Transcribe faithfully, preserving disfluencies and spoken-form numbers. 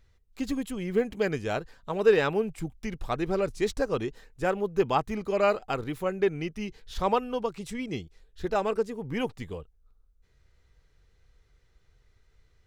কিছু কিছু event manager আমাদের এমন চুক্তির ফাঁদে ফেলার চেষ্টা করে, যার মধ্যে বাতিল করার আর রিফাণ্ডের নীতি সামান্য বা কিছুই নেই, সেটা আমার কাছে খুব বিরক্তিকর।